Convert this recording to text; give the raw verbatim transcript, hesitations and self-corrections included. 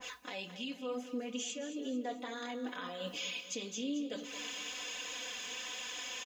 I give off medicine in the time I changing the